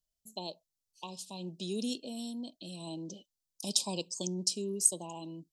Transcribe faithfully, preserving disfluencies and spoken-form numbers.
that I find beauty in and I try to cling to so that I'm